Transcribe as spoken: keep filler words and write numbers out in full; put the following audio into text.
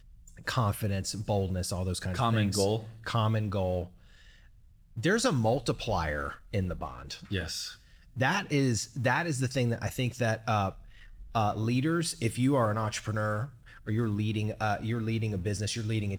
confidence, boldness, all those kinds Common of things. Common goal. Common goal. There's a multiplier in the bond. Yes. That is, that is the thing that I think that uh, uh, leaders, if you are an entrepreneur or you're leading, uh, you're leading a business, you're leading a